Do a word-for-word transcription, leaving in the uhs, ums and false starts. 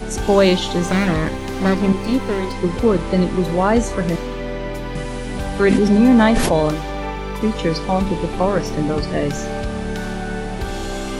His boyish desire led him deeper into the wood than it was wise for him, for it was near nightfall and creatures haunted the forest in those days.